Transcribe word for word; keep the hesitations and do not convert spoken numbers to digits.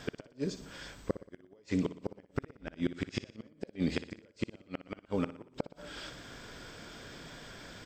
detalles para que Uruguay se incorpore plena y oficialmente a la iniciativa china de una granja, una ruta